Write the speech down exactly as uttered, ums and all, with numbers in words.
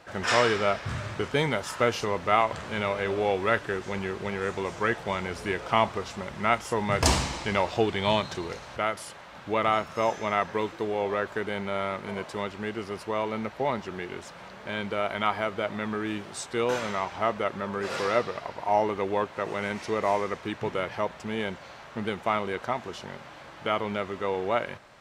I can tell you that the thing that's special about, you know, a world record when you're when you're able to break one is the accomplishment, not so much, you know, holding on to it. That's what I felt when I broke the world record in uh, in the two hundred meters as well in the four hundred meters, and uh, and I have that memory still, and I'll have that memory forever of all of the work that went into it, all of the people that helped me, and, and then finally accomplishing it. That'll never go away.